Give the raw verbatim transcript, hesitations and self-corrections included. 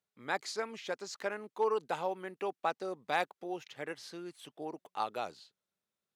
Maxim شتسکنن کوٚر دَہو منٹو پتہٕ بیک پوسٹ ہیڈر سۭتۍ سکورُک آغاز۔